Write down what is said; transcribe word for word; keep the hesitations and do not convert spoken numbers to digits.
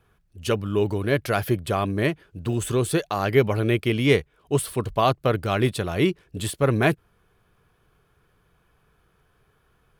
جب لوگوں نے ٹریفک جام میں دوسروں سے آگے بڑھنے کے لیے اس فٹ پاتھ پر گاڑی چلائی جس پر میں